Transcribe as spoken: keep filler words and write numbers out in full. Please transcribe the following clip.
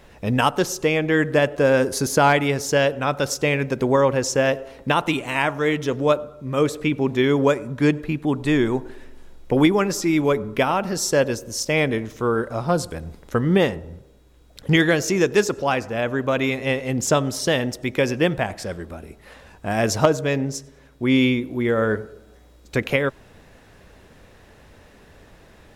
And not the standard that the society has set, not the standard that the world has set, not the average of what most people do, what good people do, but we want to see what God has set as the standard for a husband, for men. And you're going to see that this applies to everybody in, in some sense because it impacts everybody. As husbands, we we are to care